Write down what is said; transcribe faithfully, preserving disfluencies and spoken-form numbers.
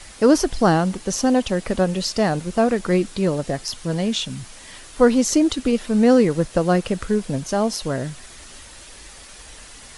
It was a plan that the senator could understand without a great deal of explanation, for he seemed to be familiar with the like improvements elsewhere.